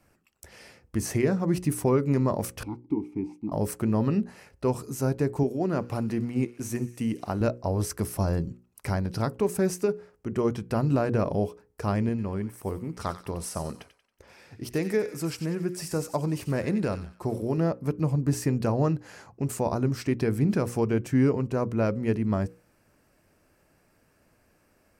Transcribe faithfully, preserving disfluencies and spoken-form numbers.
Bisher habe ich die Folgen immer auf Traktorfesten aufgenommen, doch seit der Corona-Pandemie sind die alle ausgefallen. Keine Traktorfeste bedeutet dann leider auch keine neuen Folgen Traktorsound. Ich denke, so schnell wird sich das auch nicht mehr ändern. Corona wird noch ein bisschen dauern und vor allem steht der Winter vor der Tür und da bleiben ja die meisten